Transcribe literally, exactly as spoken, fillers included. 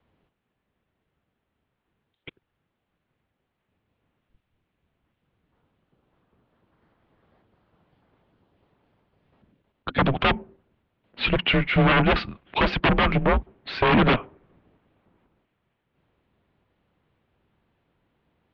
Et pourtant, celui que tu, tu veux revenir, principalement du moins, c'est Elena.